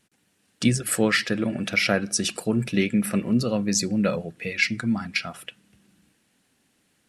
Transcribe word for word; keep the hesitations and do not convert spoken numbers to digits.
Diese Vorstellung unterscheidet sich grundlegend von unserer Vision der Europäischen Gemeinschaft.